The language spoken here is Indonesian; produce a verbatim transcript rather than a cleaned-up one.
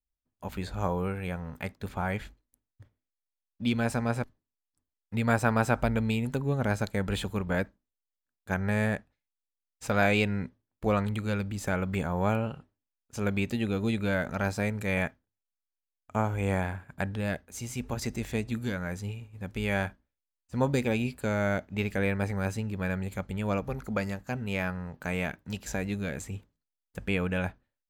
office hour yang eight to five. Di masa-masa di masa-masa pandemi ini tuh gue ngerasa kayak bersyukur banget karena selain pulang juga lebih bisa lebih awal, selebih itu juga gue juga ngerasain kayak oh ya ada sisi positifnya juga nggak sih? Tapi ya semua balik lagi ke diri kalian masing-masing gimana menyikapinya, walaupun kebanyakan yang kayak nyiksa juga sih. Tapi ya udahlah,